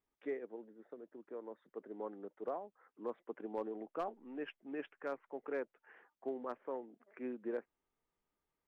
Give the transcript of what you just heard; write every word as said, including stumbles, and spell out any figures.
que é a valorização daquilo que é o nosso património natural, o nosso património local, neste, neste caso concreto, com uma ação que direciona